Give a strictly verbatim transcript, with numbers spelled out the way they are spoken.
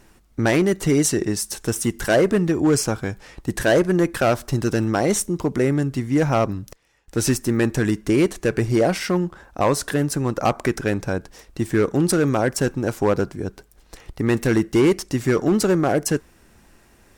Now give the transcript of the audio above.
Meine These ist, dass die treibende Ursache, die treibende Kraft hinter den meisten Problemen, die wir haben, das ist die Mentalität der Beherrschung, Ausgrenzung und Abgetrenntheit, die für unsere Mahlzeiten erfordert wird. Die Mentalität, die für unsere Mahlzeiten